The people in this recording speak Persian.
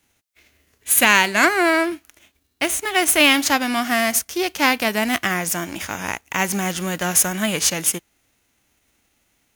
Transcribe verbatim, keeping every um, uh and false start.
سلام. اسم قصه امشب ما هست که یک کرگدن ارزان می‌خواهد از مجموعه داستان‌های شلسی.